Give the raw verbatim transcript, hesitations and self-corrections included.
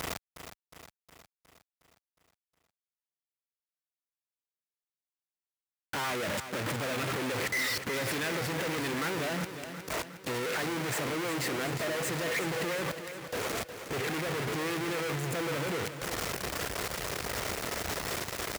Ah, ya, para no hacerlo. Eh, al final resulta que en el manga eh, hay un desarrollo adicional para ese Jack and Toad. Te explica por qué viene representando la pelo.